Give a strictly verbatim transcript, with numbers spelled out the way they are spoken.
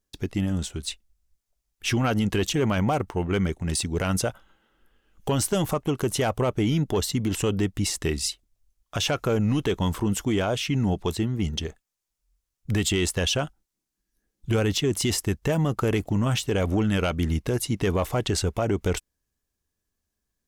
pe tine însuți. Și una dintre cele mai mari probleme cu nesiguranța constă în faptul că ți-e aproape imposibil să o depistezi, așa că nu te confrunți cu ea și nu o poți învinge. De ce este așa? Deoarece îți este teamă că recunoașterea vulnerabilității te va face să pari o persoană